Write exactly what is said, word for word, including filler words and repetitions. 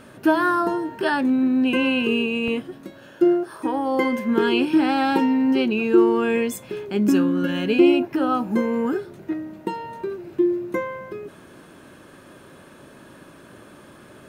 balcony. Hold my hand in yours and don't let it go.